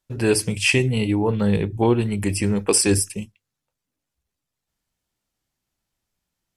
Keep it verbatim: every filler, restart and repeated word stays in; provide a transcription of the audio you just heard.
для смягчения его наиболее негативных последствий.